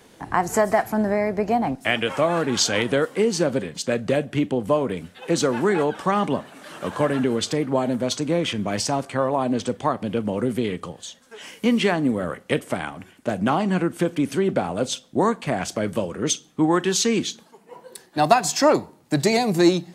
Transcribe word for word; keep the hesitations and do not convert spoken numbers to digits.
I've said that from the very beginning. And authorities say there is evidence that dead people voting is a real problem, according to a statewide investigation by South Carolina's Department of Motor Vehicles. In January, it found that nine hundred fifty-three ballots were cast by voters who were deceased. Now, that's true. The D M V